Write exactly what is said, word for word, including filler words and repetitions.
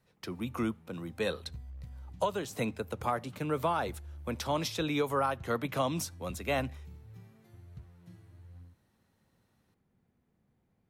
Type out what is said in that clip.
to regroup and rebuild. Others think that the party can revive when Taoiseach Leo Varadkar becomes, once again,